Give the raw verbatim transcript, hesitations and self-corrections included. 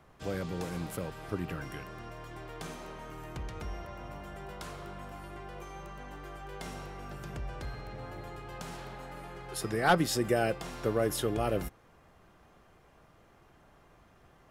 playable and felt pretty darn good. So they obviously got the rights to a lot of